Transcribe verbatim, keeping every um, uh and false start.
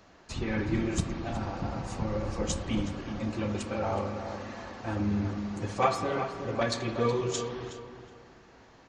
Here used uh, for, for speed in kilometers per hour. Um, the faster the bicycle goes,